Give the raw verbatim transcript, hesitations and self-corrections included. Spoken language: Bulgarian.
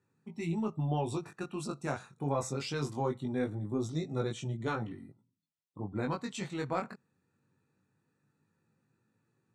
Те имат мозък като за тях. Това са шест двойки нервни възли, наречени ганглии. Проблемът е, че хлебарката